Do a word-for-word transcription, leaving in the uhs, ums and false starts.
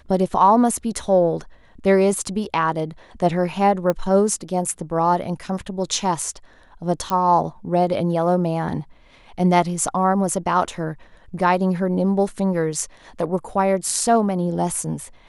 But if all must be told, there is to be added that her head reposed against the broad and comfortable chest of a tall, red and yellow man, and that his arm was about her, guiding her nimble fingers that required so many lessons